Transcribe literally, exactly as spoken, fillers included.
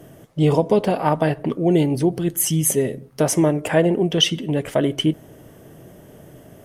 Die Roboter arbeiten ohnehin so präzise, dass man keinen Unterschied in der Qualität